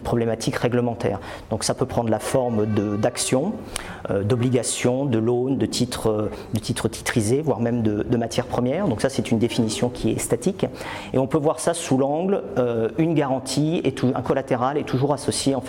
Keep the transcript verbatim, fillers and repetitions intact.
problématiques réglementaires. Donc ça peut prendre la forme de, d'actions, euh, d'obligations, de loans, de titres, de titres titrisés, voire même de, de matières premières. Donc ça c'est une définition qui est statique. Et on peut voir ça sous l'angle, euh, une garantie et tout, un collatéral est toujours associé en fait,